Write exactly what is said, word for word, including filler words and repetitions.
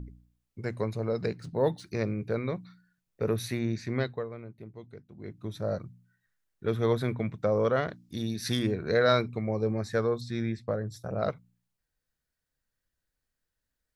de consolas de Xbox y de Nintendo, pero sí, sí me acuerdo en el tiempo que tuve que usar los juegos en computadora y sí, eran como demasiados C Ds para instalar.